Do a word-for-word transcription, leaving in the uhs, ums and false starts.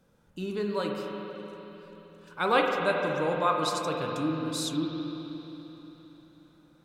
even like, I liked that the robot was just like a dude in a suit.